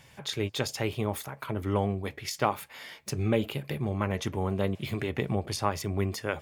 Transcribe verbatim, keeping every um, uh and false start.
actually just taking off that kind of long whippy stuff to make it a bit more manageable, and then you can be a bit more precise in winter